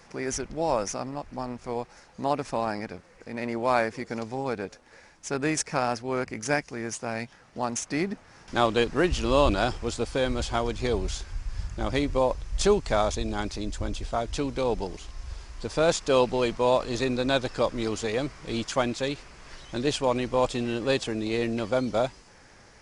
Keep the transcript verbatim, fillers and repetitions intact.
as it was. I'm not one for modifying it in any way if you can avoid it. So these cars work exactly as they once did. Now the original owner was the famous Howard Hughes. Now he bought two cars in nineteen twenty-five, two Dobles. The first Doble he bought is in the Nethercott Museum, E twenty, and this one he bought in later in the year in November.